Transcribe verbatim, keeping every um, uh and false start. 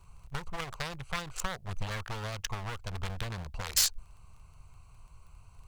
Both were inclined to find fault with the archaeological work that had been done in the place.